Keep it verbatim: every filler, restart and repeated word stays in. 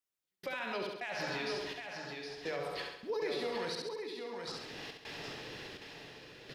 find those passages, passages. What is your what is your